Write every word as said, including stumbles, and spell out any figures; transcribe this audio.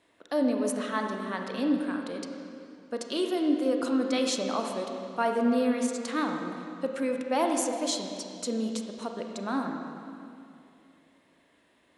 Only was the hand-in-hand inn crowded, but even the accommodation offered by the nearest town had proved barely sufficient to meet the public demand.